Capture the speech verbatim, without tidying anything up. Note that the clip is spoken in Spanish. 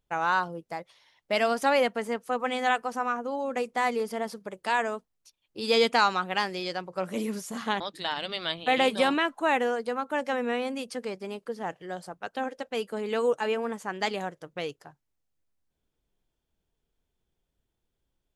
trabajo y tal. Pero, ¿sabes? Después se fue poniendo la cosa más dura y tal, y eso era súper caro. Y ya yo estaba más grande y yo tampoco lo quería usar. No, claro, me Pero yo me imagino. acuerdo, yo me acuerdo que a mí me habían dicho que yo tenía que usar los zapatos ortopédicos y luego había unas sandalias ortopédicas.